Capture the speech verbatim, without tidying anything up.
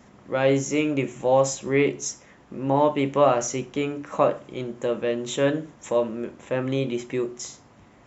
rising divorce rates, more people are seeking court intervention for family disputes.